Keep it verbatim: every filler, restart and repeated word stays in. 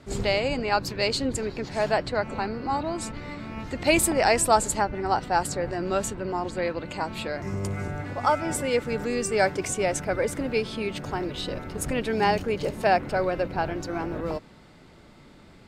Today in the observations, and we compare that to our climate models, the pace of the ice loss is happening a lot faster than most of the models are able to capture. Well, obviously, if we lose the Arctic sea ice cover, it's going to be a huge climate shift. It's going to dramatically affect our weather patterns around the world.